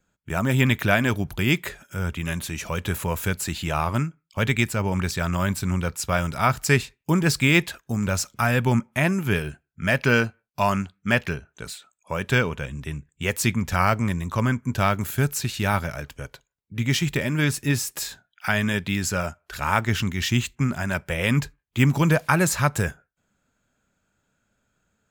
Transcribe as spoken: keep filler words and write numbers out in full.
Wir haben ja hier eine kleine Rubrik, die nennt sich Heute vor vierzig Jahren. Heute geht es aber um das Jahr neunzehnhundertzweiundachtzig und es geht um das Album Anvil, Metal on Metal, das heute oder in den jetzigen Tagen, in den kommenden Tagen vierzig Jahre alt wird. Die Geschichte Anvils ist eine dieser tragischen Geschichten einer Band, die im Grunde alles hatte.